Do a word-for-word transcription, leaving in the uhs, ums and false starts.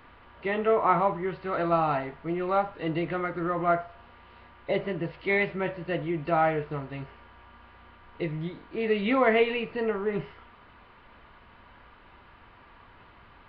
Kendall, I hope you're still alive. When you left and didn't come back to Roblox, it sent the scariest message that you died or something. If you, either you or Haley send a ring.